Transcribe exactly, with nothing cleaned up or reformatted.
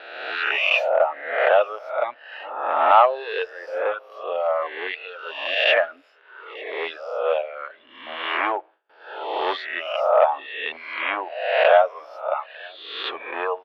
on the other front. Now, as I said, uh, we have a new chance with uh, new Uzbekistan and new Kazakhstan to build